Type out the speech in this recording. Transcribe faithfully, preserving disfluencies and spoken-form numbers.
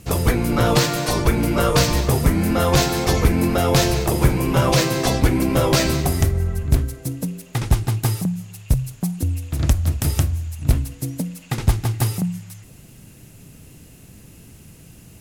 I win my way, I win my way, I win my way, I win my way, I win my way, I win my way.